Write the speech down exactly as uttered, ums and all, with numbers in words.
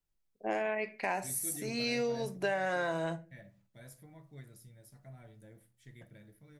Ai, Me explodiu, parece, parece que foi, Cacilda. é, parece que foi uma coisa assim, né? Sacanagem. Daí eu cheguei pra ela e falei,